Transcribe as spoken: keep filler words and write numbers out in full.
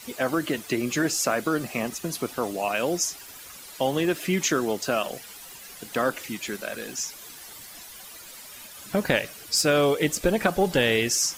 you ever get dangerous cyber enhancements with her wiles? Only the future will tell. The dark future, that is. Okay, so it's been a couple days.